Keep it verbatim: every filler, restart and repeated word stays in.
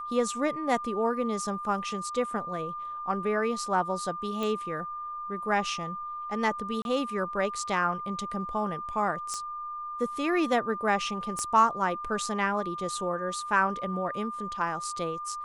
He has written that the organism functions differently on various levels of behavior, regression, and that the behavior breaks down into component parts. The theory that regression can spotlight personality disorders found in more infantile states